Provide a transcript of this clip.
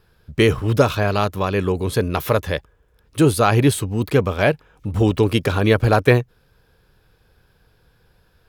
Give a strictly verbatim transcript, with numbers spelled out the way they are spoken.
بے ہودہ خیالات والے لوگوں سے نفرت ہے جو ظاہری ثبوت کے بغیر بھوتوں کی کہانیاں پھیلاتے ہیں۔